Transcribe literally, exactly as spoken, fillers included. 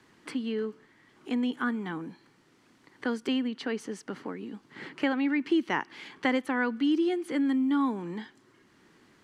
to you in the unknown. Those daily choices before you. Okay, let me repeat that. That it's our obedience in the known